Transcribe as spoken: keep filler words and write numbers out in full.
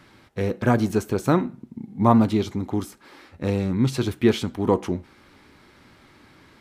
radzić ze stresem. Mam nadzieję, że ten kurs, myślę, że w pierwszym półroczu